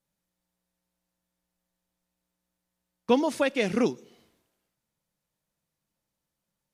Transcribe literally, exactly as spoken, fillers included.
¿Cómo fue que Ruth